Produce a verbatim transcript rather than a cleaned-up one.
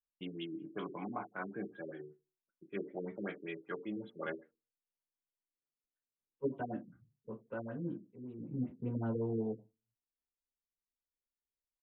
y, y se lo toman bastante en serio. Así que cuéntame, ¿qué, qué opinas sobre eso? Total, total, eh, mi estimado